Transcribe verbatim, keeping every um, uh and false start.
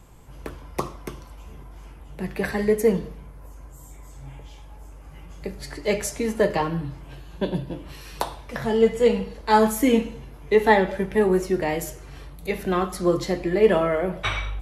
But ke khalletseng. Excuse the gum. I'll see if I'll prepare with you guys. If not, we'll chat later.